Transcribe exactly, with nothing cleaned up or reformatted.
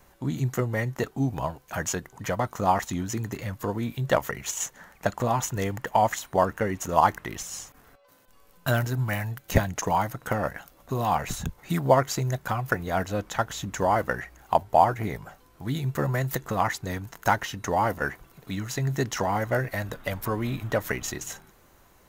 we implement the woman as a Java class using the employee interface. The class named office worker is like this. Another man can drive a car. Plus, he works in a company as a taxi driver. About him, we implement the class named taxi driver using the driver and employee interfaces.